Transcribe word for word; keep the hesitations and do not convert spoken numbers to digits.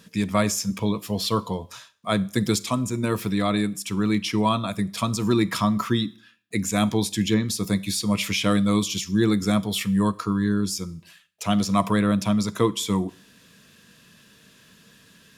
the advice and pull it full circle. I think there's tons in there for the audience to really chew on. I think tons of really concrete examples too, James. So thank you so much for sharing those, just real examples from your careers and time as an operator and time as a coach. So